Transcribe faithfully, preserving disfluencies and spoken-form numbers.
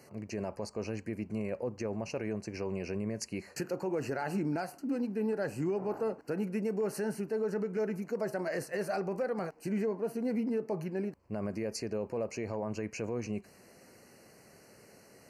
gdzie na płaskorzeźbie widnieje oddział maszerujących żołnierzy niemieckich. Czy to kogoś razi? Nas to nigdy nie raziło, bo to, to nigdy nie było sensu tego, żeby gloryfikować tam S S albo Wehrmacht. Ci ludzie po prostu niewinnie poginęli. Na mediację do Opola przyjechał Andrzej Przewoźnik.